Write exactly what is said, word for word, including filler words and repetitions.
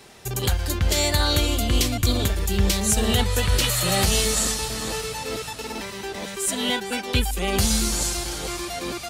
ਲੱਕ ਤੇਰਾ ਲੀਨ ਤੂੰ ਲੱਗੀ ਮੈਨੂੰ celebrity face celebrity face